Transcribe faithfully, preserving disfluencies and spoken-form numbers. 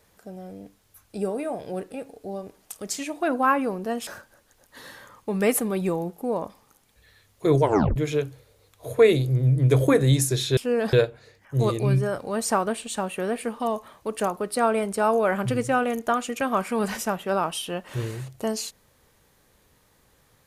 可能游泳，我因为我我其实会蛙泳，但是我没怎么游过。会蛙泳就是会，你你的会的意思是是我我的我小的时小学的时候，我找过教练教我，然后这个教练当时正好是我的小学老师，嗯，但是